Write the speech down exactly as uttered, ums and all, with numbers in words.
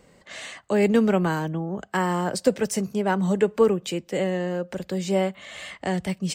o jednom románu a stoprocentně vám ho doporučit, protože ta knížka